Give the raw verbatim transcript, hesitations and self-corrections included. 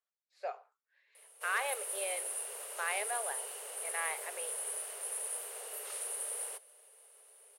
So, I am in my M L S, and I, I mean,